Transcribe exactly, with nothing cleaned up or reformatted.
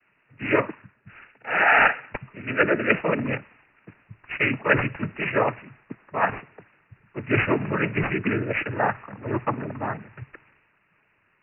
si vede delle fogne, sì, quasi tutti i giochi, quasi, tutti sono pure invisibili nell'acqua, non lo fanno in bagno.